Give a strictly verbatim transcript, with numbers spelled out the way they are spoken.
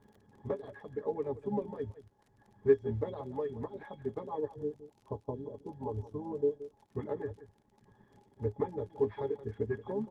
بلع الحبة أولا ثم المي، لازم بلع المي مع الحبة بلع وحدة تضمن السهولة والأمان. نتمنى تكون حلقة فادتكم.